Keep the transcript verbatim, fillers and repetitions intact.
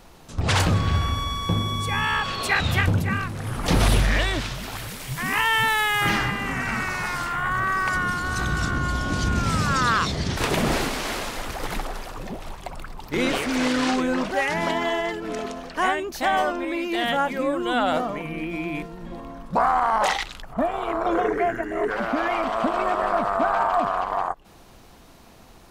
Chop, chop, chop, chop. Huh? Ah! If you will bend and tell me that, that you love me. Bah! Hey,